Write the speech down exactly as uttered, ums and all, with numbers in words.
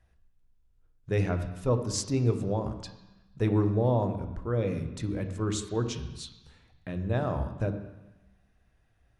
They have felt the sting of want. They were long a prey to adverse fortunes, and now that